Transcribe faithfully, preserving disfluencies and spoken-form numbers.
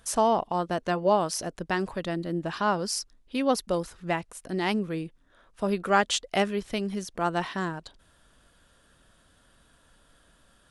saw all that there was at the banquet and in the house, he was both vexed and angry, for he grudged everything his brother had.